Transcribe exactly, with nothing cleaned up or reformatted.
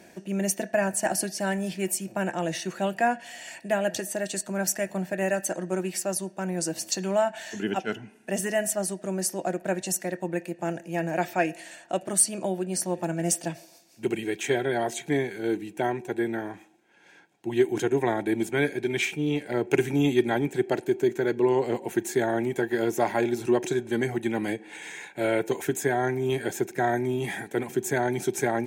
Ministr práce a sociálních věcí pan Aleš Juchelka, dále předseda Českomoravské konfederace odborových svazů pan Josef Středula a prezident Svazu průmyslu a dopravy České republiky pan Jan Rafaj. Prosím o úvodní slovo pana ministra. Dobrý večer, já vás všechny vítám tady na půdě úřadu vlády. My jsme dnešní první jednání tripartity, které bylo oficiální, tak zahájili zhruba před dvěmi hodinami. To oficiální setkání, ten oficiální sociální